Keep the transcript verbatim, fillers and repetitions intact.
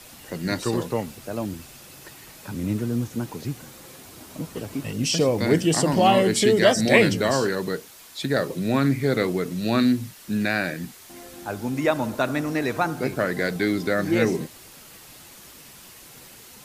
Ernesto. Mucho gusto. ¿Qué tal, hombre? Caminando les muestra una cosita. Vamos por aquí. And you show up with your supplier too? That's dangerous. Dario, but she got one hitter with one nine. Algún día montarme en un elefante. They probably got dudes down here with me.